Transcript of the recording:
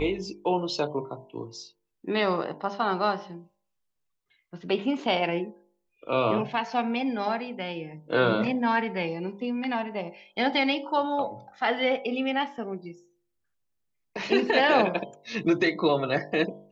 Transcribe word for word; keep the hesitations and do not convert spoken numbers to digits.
treze ou no século quatorze? Meu, eu posso falar um negócio? Vou ser bem sincera, hein? Ah. Eu não faço a menor ideia. Ah. Menor ideia. Eu não tenho a menor ideia. Eu não tenho nem como fazer eliminação disso. Então... Não tem como, né?